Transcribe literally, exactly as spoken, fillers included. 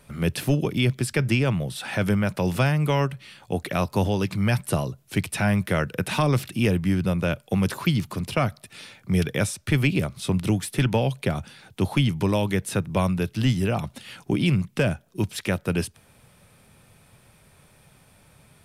Med två episka demos, Heavy Metal Vanguard och Alcoholic Metal, fick Tankard ett halvt erbjudande om ett skivkontrakt med S P V som drogs tillbaka då skivbolaget sett bandet lira och inte uppskattades